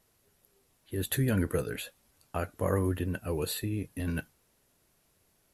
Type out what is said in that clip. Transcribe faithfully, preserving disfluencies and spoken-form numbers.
He has two younger brothers, Akbaruddin Awasi and